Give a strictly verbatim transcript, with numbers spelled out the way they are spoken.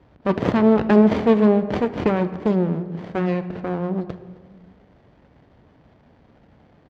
At some uncivil churchyard thing, fire crawled.